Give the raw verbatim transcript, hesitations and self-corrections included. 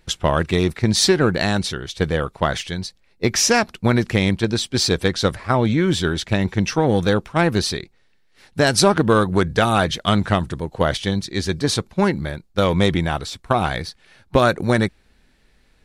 most part, gave considered answers to their questions, except when it came to the specifics of how users can control their privacy. That Zuckerberg would dodge uncomfortable questions is a disappointment, though maybe not a surprise. But when it